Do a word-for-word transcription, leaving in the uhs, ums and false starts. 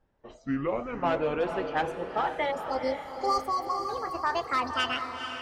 محصلان مدارس کسب و کار فرستادیم که در سازمان‌های متفاوت کار می‌کردند.